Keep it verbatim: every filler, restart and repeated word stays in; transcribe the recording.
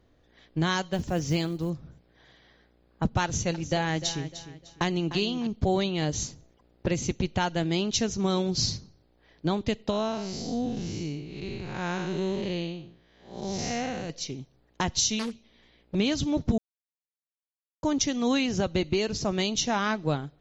nada fazendo a parcialidade, a ninguém imponhas precipitadamente as mãos, não te toque a ti, mesmo por continues a beber somente água,